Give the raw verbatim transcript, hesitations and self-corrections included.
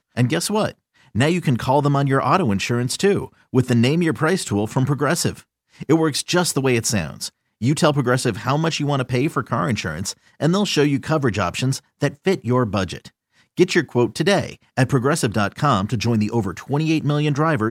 And guess what? Now you can call them on your auto insurance too with the Name Your Price tool from Progressive. It works just the way it sounds. You tell Progressive how much you want to pay for car insurance, and they'll show you coverage options that fit your budget. Get your quote today at Progressive dot com to join the over twenty-eight million drivers